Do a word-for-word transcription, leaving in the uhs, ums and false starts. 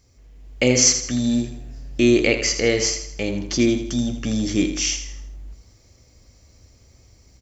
S P A X S and K T P H